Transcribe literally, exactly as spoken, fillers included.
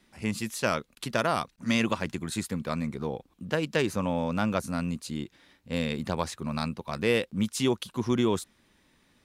返出者来たらメールが入ってくるシステムってあんねんけど、だいたいその何月何日、えー、板橋区のなんとかで道を聞くふりを